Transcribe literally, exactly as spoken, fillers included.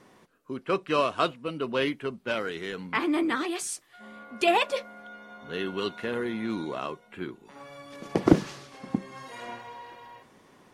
who took your husband away to bury him. Ananias? Dead? They will carry you out, too.